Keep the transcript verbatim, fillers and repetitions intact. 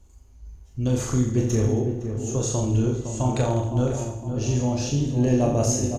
neuf rue Béthéreau, soixante-deux, cent quarante-neuf, Givenchy, l'Aile-Abbacé.